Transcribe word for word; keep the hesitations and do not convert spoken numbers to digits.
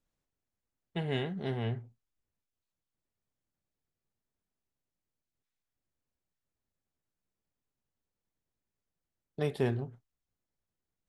Uhum, uhum. Não entendo.